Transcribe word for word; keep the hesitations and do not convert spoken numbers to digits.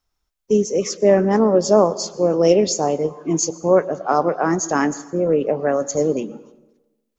These experimental results were later cited in support of Albert Einstein's theory of relativity.